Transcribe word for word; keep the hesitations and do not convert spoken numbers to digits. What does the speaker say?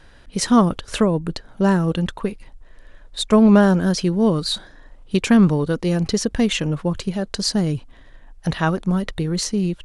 His heart throbbed, loud and quick. Strong man as he was, he trembled at the anticipation of what he had to say, and how it might be received.